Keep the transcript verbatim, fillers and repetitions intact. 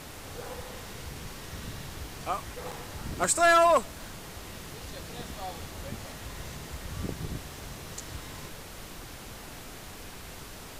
А, а что я...